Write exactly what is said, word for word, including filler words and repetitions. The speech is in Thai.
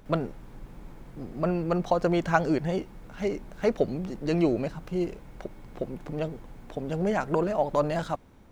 มันมันมันพอจะมีทางอื่นให้ให้ให้ผมยังอยู่ไหมครับพี่ผมผมผมยังผมยังไม่อยากโดนไล่ออกตอนนี้ครับ